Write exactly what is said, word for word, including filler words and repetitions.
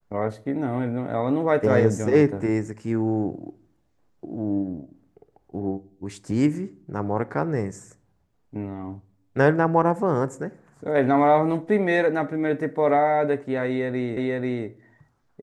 Eu acho que não, ele não- ela não vai trair Tenho o Jonathan. certeza que o, o, o, o Steve namora com a Nancy. Não. Não, ele namorava antes, né? Ele namorava no primeiro, na primeira temporada, que aí ele, ele,